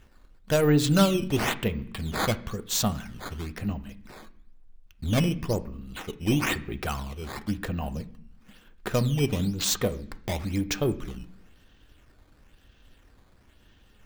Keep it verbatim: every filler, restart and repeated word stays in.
There is no distinct and separate science of economics. Many problems that we should regard as economic come within the scope of utopian.